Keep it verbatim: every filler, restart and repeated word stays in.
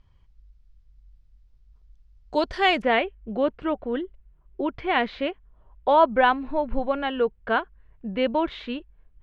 কোথায় যায় গোত্রকূল, উঠে আসে অব্রাহ্মভুবনালোক্কা দেবর্ষি